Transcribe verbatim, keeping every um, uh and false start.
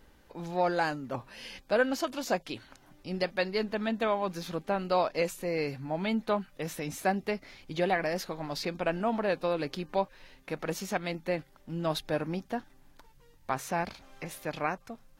volando. Pero nosotros aquí, independientemente, vamos disfrutando este momento, este instante, y yo le agradezco como siempre a nombre de todo el equipo que precisamente nos permita pasar este rato